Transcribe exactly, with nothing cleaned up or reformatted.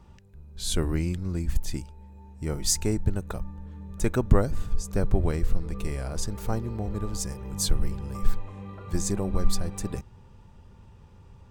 Serene Leaf Tea, your escape in a cup. Take a breath, step away from the chaos, and find your moment of zen with Serene Leaf. Visit our website today.